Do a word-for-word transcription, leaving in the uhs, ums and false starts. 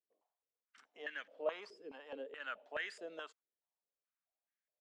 in a place in a, in a, in a place in this